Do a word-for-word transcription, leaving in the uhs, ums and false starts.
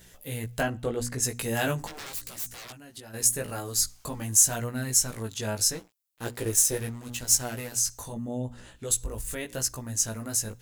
Eh, tanto los que se quedaron como los que estaban allá desterrados comenzaron a desarrollarse, a crecer en muchas áreas, como los profetas comenzaron a ser